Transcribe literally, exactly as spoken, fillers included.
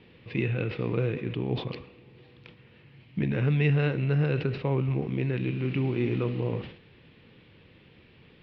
فيها فوائد أخرى، من أهمها أنها تدفع المؤمن للجوء إلى الله